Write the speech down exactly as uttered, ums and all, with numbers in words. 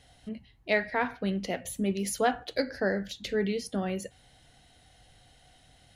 Aircraft wingtips may be swept or curved to reduce noise.